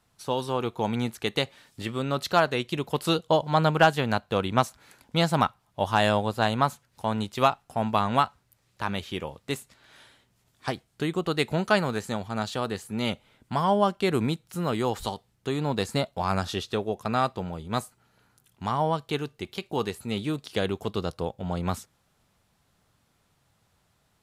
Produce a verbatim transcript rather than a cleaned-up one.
想像力を身につけて自分の力で生きるコツを学ぶラジオになっております。皆様、おはようございます。こんにちは、こんばんは、ためひろです。はい。ということで、今回のですね、お話はですね、間を空けるみっつの要素というのをですね、お話ししておこうかなと思います。間を空けるって結構ですね、勇気がいることだと思います。